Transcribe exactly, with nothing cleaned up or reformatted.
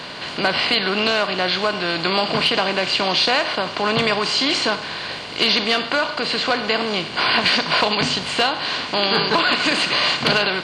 m'a fait l'honneur et la joie de, de m'en confier la rédaction en chef pour le numéro six. Et j'ai bien peur que ce soit le dernier. En forme aussi de ça. On... voilà,